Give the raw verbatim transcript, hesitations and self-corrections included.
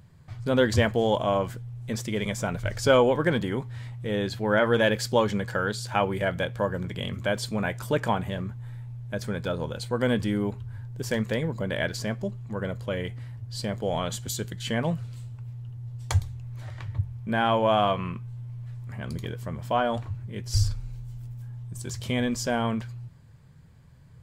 Another example of instigating a sound effect. So what we're going to do is wherever that explosion occurs, how we have that programmed in the game, that's when I click on him, that's when it does all this. We're going to do the same thing. We're going to add a sample. We're going to play sample on a specific channel. Now, um, let me get it from a file. It's, it's this Canon sound.